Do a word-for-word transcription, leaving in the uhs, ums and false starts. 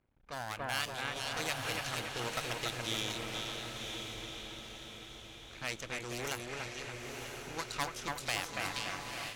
ก่อนหน้านี้ก็ยังไม่ทำตัวปกติดีใครจะไปรู้ล่ะว่าเขาคิดแบบแบบ